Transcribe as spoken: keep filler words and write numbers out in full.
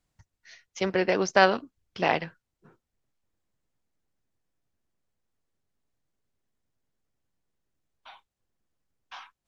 ¿Siempre te ha gustado? Claro.